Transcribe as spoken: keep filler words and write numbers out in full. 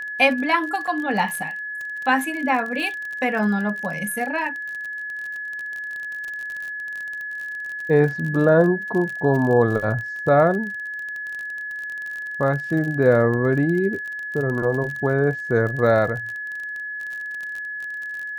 Es blanco como la sal, fácil de abrir, pero no lo puedes cerrar. Es blanco como la sal, fácil de abrir, pero no lo puedes cerrar.